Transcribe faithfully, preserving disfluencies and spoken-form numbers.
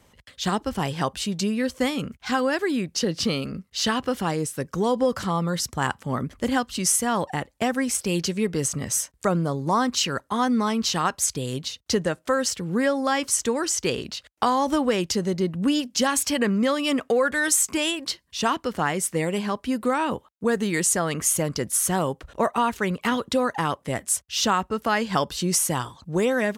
Shopify helps you do your thing, however you cha-ching. Shopify is the global commerce platform that helps you sell at every stage of your business. From the launch your online shop stage to the first real-life store stage, all the way to the did we just hit a million orders stage. Shopify's there to help you grow. Whether you're selling scented soap or offering outdoor outfits, Shopify helps you sell. Wherever